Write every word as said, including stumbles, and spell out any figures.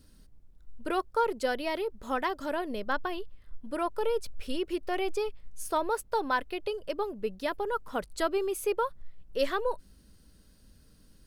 broker ଜରିଆରେ ଭଡ଼ାଘର ନେବା ପାଇଁ ବ୍ରୋକରେଜ୍ ଫି' ଭିତରେ ଯେ ସମସ୍ତ ମାର୍କେଟିଂ ଏବଂ ବିଜ୍ଞାପନ ଖର୍ଚ୍ଚ ବି ମିଶିବ, ଏହା ମୁଁ